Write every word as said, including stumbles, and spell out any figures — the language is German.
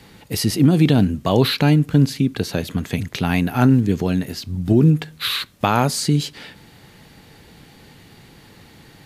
Es ist immer wieder ein Bausteinprinzip, das heißt, man fängt klein an, wir wollen es bunt, spaßig,